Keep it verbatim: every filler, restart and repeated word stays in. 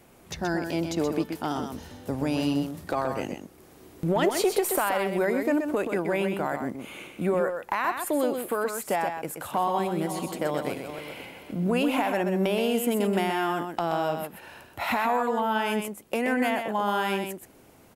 turn into or become the rain garden. Once you've decided where you're going to put your rain garden, your absolute first step is calling this utility. We have an amazing amount of power lines, internet lines,